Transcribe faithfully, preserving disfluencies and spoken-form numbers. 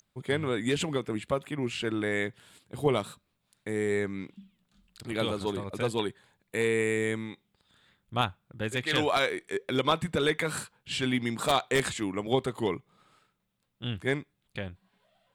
כן? ויש שם גם את המשפט כאילו של, איך הוא הולך? רגע, אל תעזור לי. מה? באיזה הקשר? כאילו, למדתי את הלקח שלי ממך איכשהו, למרות הכל. כן? כן.